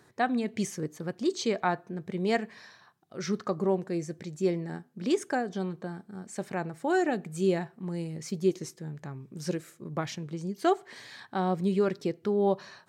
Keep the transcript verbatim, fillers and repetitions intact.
там не описывается, в отличие от, например, «Жутко громко и запредельно близко» Джонатана Сафрана Фойера, где мы свидетельствуем там взрыв башен-близнецов э, в Нью-Йорке, то